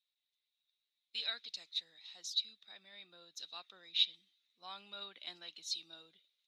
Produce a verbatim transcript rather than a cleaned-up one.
The architecture has two primary modes of operation: long mode and legacy mode.